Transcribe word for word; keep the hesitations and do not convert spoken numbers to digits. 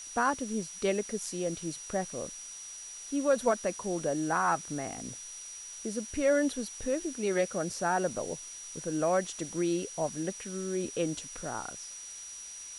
spite of his delicacy and his prattle, he was what they called a live man. His appearance was perfectly reconcilable with a large degree of literary enterprise.